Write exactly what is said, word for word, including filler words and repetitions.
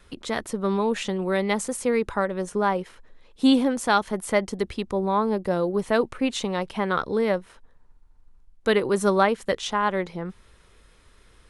Jets of emotion were a necessary part of his life. He himself had said to the people long ago, "Without preaching I cannot live." But it was a life that shattered him.